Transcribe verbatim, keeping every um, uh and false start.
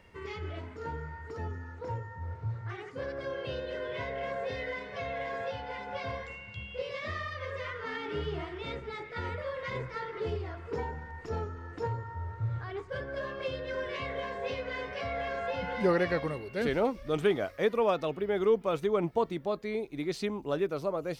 Jo crec que ha conegut, eh? Sí, no? Doncs vinga, he trobat el primer grup, es diuen Poti Poti, i diguéssim, la lletra és la mateixa,